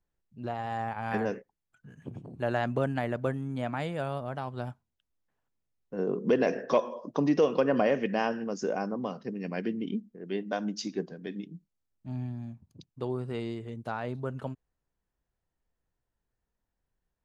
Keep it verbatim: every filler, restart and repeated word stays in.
là Hay à, là là làm bên này là bên nhà máy ở ở đâu ta? ờ, bên này có, công ty tôi cũng có nhà máy ở Việt Nam nhưng mà dự án nó mở thêm một nhà máy bên Mỹ, ở bên Bang Michigan ở bên Mỹ. Ừm, tôi thì hiện tại bên công